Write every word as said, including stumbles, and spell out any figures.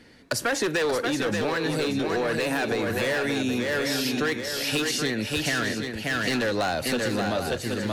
Especially if they were Especially either born in Haiti or, or they have a very, very strict Haitian parent, parent in their lives, such as the mother.